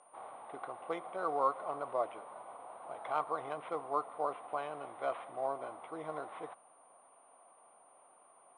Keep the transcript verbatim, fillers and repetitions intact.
to complete their work on the budget. My comprehensive workforce plan invests more than three hundred sixty